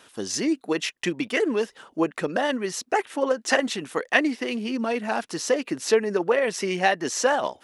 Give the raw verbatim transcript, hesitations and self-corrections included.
physique which, to begin with, would command respectful attention for anything he might have to say concerning the wares he had to sell.